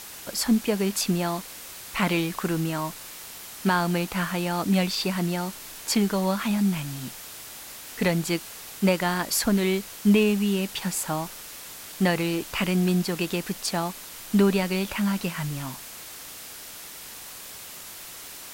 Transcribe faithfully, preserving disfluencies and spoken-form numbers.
손뼉을 치며 발을 구르며 마음을 다하여 멸시하며 즐거워하였나니 그런즉 내가 손을 내 위에 펴서 너를 다른 민족에게 붙여 노략을 당하게 하며